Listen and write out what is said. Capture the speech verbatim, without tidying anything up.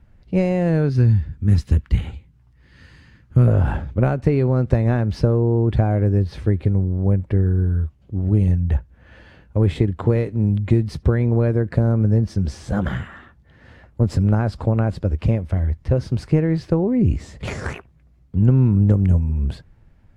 Yeah, it was a messed up day. Uh, but I'll tell you one thing. I am so tired of this freaking winter wind. I wish it'd quit and good spring weather come and then some summer. Want some nice cool nights by the campfire. Tell some scary stories. Num num nums.